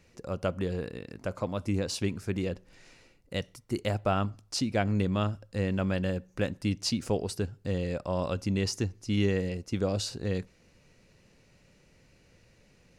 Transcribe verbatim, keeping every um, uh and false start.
og der, bliver, der kommer de her sving, fordi at, at det er bare ti gange nemmere, øh, når man er blandt de ti forreste, øh, og, og de næste, de, de vil også... Øh,